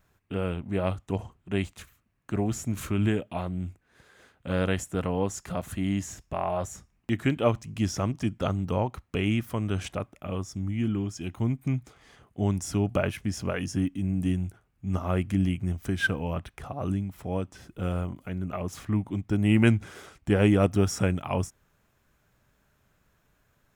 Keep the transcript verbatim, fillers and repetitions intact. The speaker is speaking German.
äh, ja, doch recht großen Fülle an äh, Restaurants, Cafés, Bars. Ihr könnt auch die gesamte Dundalk Bay von der Stadt aus mühelos erkunden und so beispielsweise in den nahegelegenen Fischerort Carlingford äh, einen Ausflug unternehmen, der ja durch sein Aus